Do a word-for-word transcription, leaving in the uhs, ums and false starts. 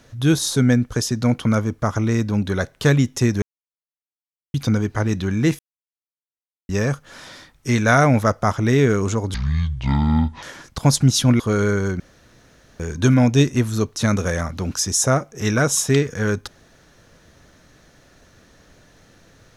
Deux semaines précédentes, on avait parlé donc de la qualité de la... on avait parlé de l'efficacité hier. Et là, on va parler euh, aujourd'hui de transmission de euh, euh, demandez et vous obtiendrez. Hein. Donc c'est ça. Et là, c'est euh,